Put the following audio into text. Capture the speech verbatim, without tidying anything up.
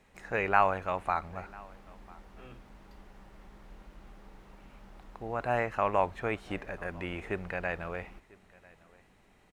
เคยเล่าให้เขาฟังป่ะกูว่าถ้าให้เขาลองช่วยคิดอาจจะดีขึ้นก็ได้นะเว้ย